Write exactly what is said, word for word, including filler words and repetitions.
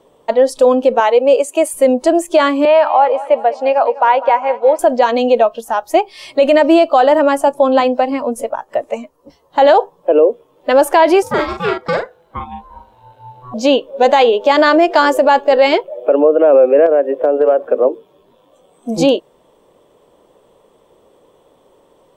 Bladder stone के बारे में, इसके सिम्टम्स क्या हैं और इससे बचने का उपाय क्या है, वो सब जानेंगे डॉक्टर साहब से। लेकिन अभी ये कॉलर हमारे साथ फोन लाइन पर हैं, उनसे बात करते हैं। हेलो हेलो नमस्कार जी। जी बताइए, क्या नाम है, कहाँ से बात कर रहे हैं? प्रमोद नाम है मेरा, राजस्थान से बात कर रहा हूँ। जी